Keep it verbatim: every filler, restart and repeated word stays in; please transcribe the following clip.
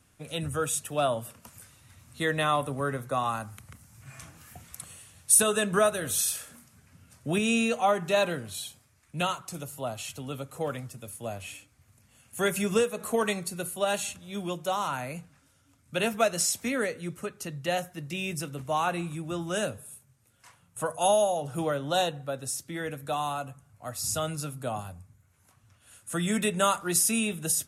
in verse twelve. Hear now the word of God. So then, brothers, we are debtors, not to the flesh, to live according to the flesh. For if you live according to the flesh, you will die. But if by the Spirit you put to death the deeds of the body, you will live. For all who are led by the Spirit of God are sons of God. For you did not receive the